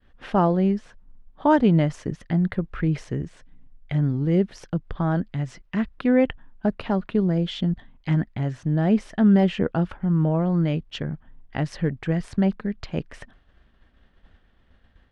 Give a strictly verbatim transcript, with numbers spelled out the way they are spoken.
follies, haughtinesses, and caprices, and lives upon as accurate a calculation and as nice a measure of her moral nature as her dressmaker takes